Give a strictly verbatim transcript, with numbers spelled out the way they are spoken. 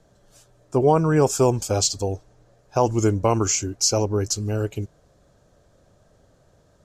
The One Reel Film Festival, held within Bumbershoot, celebrates American